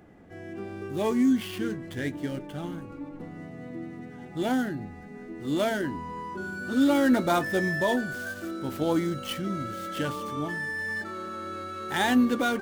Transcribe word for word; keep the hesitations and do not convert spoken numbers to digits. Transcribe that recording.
though you should take your time. Learn, learn, learn about them both before you choose just one, and about